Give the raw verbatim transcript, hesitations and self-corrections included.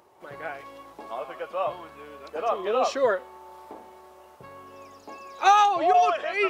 My guy. Honestly, gets up. Oh, dude, that's get up, a get little up. short. Oh, oh you okay?